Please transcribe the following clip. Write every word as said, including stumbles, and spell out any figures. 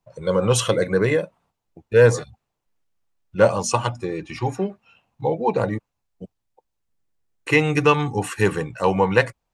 انما النسخه الاجنبيه ممتازه. لا انصحك ت- تشوفه، موجود على اليوتيوب. كينجدم اوف هيفن او مملكه